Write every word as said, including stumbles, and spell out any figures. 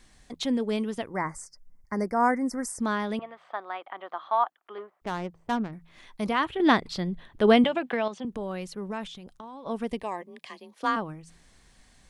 And the wind was at rest, and the gardens were smiling in the sunlight under the hot blue sky of summer. And after luncheon, the Wendover girls and boys were rushing all over the garden cutting flowers.